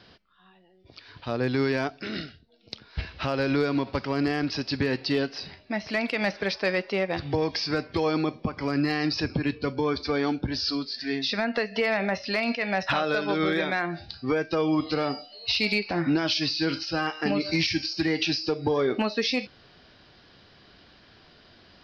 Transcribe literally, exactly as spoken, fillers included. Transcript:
Аллилуйя. Аллилуйя, мы поклоняемся Тебе, Отец. Бог Святой, мы поклоняемся перед Тобой в Твоем присутствии. Аллилуйя. В это утро наши сердца, они ищут встречи с Тобою.